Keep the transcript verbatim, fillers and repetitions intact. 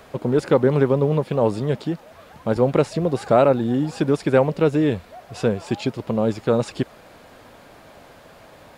No começo acabamos levando um no finalzinho aqui, mas vamos pra cima dos caras ali e se Deus quiser vamos trazer esse, esse título pra nós e pra nossa equipe.